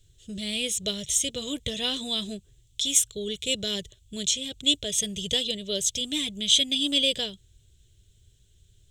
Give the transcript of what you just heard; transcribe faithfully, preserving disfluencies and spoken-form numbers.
मैं इस बात से बहुत डरा हुआ हूँ कि स्कूल के बाद मुझे अपनी पसंदीदा यूनिवर्सिटी में एडमिशन नहीं मिलेगा।